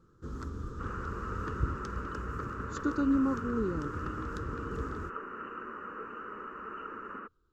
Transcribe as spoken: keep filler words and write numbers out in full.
Что-то не могу я.